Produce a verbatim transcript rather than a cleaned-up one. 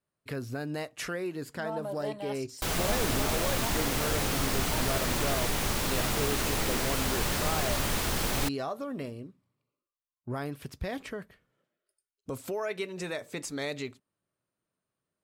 because then that trade is kind Mama of like a, hey, you know what, you didn't hurt him, you just let him go. Yeah. It was just a one-year trial. The other name, Ryan Fitzpatrick. Before I get into that Fitzmagic